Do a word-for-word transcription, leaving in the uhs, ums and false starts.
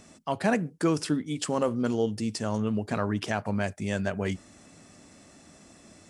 I'll kind of go through each one of them in a little detail, and then we'll kind of recap them at the end. That way